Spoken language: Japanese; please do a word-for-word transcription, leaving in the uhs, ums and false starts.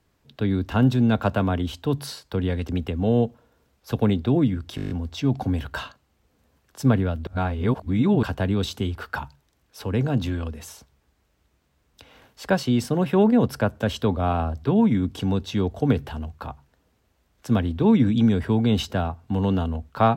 という単純な塊一つ取り上げてみても、そこにどういう気持ちを込めるか、つまりはどが絵をぐよう語りをしていくか、それが重要です。しかしその表現を使った人がどういう気持ちを込めたのか、つまりどういう意味を表現したものなのか